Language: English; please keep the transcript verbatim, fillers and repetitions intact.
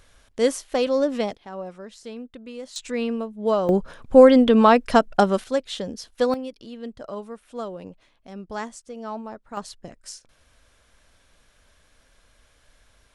This fatal event, however, seemed to be a stream of woe poured into my cup of afflictions, filling it even to overflowing, and blasting all my prospects.